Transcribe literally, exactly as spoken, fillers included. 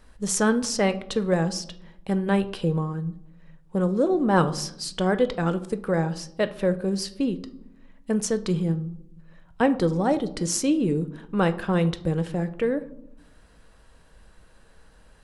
The sun sank to rest, and night came on, when a little mouse started out of the grass at Ferko's feet, and said to him, "I'm delighted to see you, my kind benefactor."